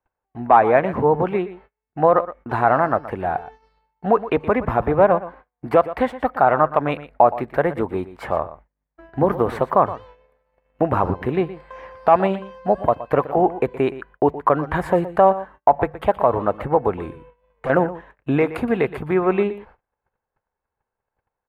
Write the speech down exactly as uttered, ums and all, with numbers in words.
ବାୟାଣୀ ହୁଅ ବୋଲି ମୋର ଧାରଣା ନଥିଲା। ମୁଁ ଏପରି ଭାବିବାର ଯଥେଷ୍ଟ କାରଣ ତମେ ଅତୀତରେ ଯୋଗେଇଛ। ମୋର ଦୋଷ କ'ଣ? ମୁଁ ଭାବୁଥିଲି ତମେ ମୋ ପତ୍ରକୁ ଏତେ ଉତ୍କଣ୍ଠା ସହିତ ଅପେକ୍ଷା କରୁନଥିବ ବୋଲି, ତେଣୁ ଲେଖିବି ଲେଖିବି ବୋଲି